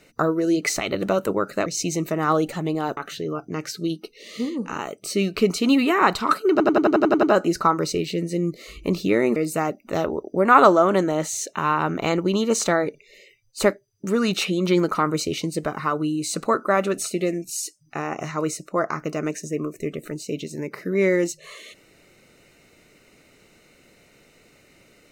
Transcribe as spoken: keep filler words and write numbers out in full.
are really excited about the work that our season finale coming up actually next week uh, to continue, yeah, talking about, about these conversations and, and hearing is that, that we're not alone in this. Um, and we need to start, start really changing the conversations about how we support graduate students, uh, how we support academics as they move through different stages in their careers.